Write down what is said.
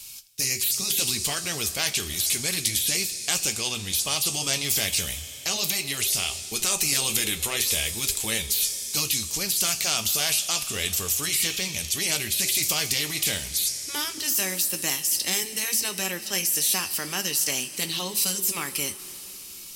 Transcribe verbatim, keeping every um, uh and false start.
They exclusively partner with factories committed to safe, ethical, and responsible manufacturing. Elevate your style without the elevated price tag with Quince. Go to quince.com slash upgrade for free shipping and three sixty-five day returns. Mom deserves the best, and there's no better place to shop for Mother's Day than Whole Foods Market.